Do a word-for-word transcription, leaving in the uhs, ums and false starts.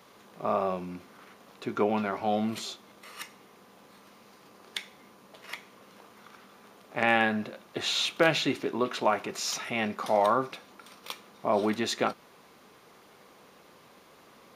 um, to go in their homes. And especially if it looks like it's hand carved. Uh, we just got